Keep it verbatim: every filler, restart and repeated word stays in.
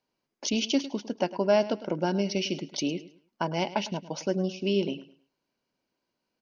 Příště zkuste takovéto problémy řešit dřív, a ne až na poslední chvíli.